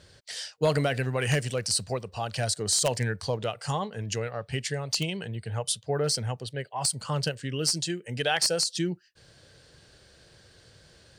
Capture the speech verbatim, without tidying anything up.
Welcome back, everybody. Hey, if you'd like to support the podcast, go to salty nerd club dot com and join our Patreon team, and you can help support us and help us make awesome content for you to listen to and get access to